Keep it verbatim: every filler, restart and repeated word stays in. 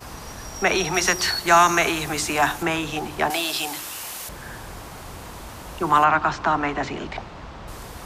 Me ihmiset jaamme ihmisiä meihin ja niihin. Jumala rakastaa meitä silti.